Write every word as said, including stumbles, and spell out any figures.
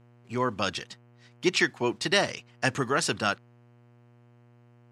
your budget. Get your quote today at Progressive dot com.